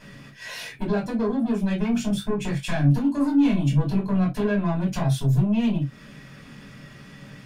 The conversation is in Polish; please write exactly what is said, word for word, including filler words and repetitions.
I dlatego również w największym skrócie chciałem tylko wymienić, bo tylko na tyle mamy czasu, wymienić